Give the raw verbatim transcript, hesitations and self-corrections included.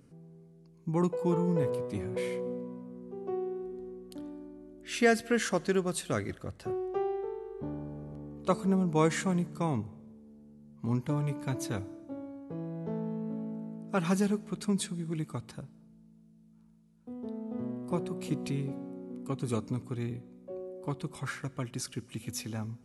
বড় করুণ এক ইতিহাস। সে আজ প্রায় সতেরো বছর আগের কথা। তখন আমার বয়স অনেক কম, মনটা অনেক কাঁচা, আর হাজার হোক প্রথম ছবি বলে কথা। কত খেটে, কত যত্ন করে, কত খসড়া পাল্টে স্ক্রিপ্ট লিখেছিলাম।